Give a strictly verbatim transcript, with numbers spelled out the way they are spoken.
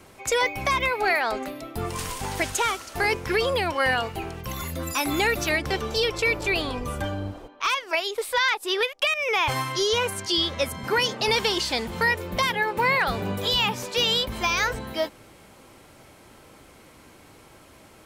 to a better world. Protect for a greener world. And nurture the future dreams. Every society with goodness. E S G is great innovation for a better world. E S G sounds good.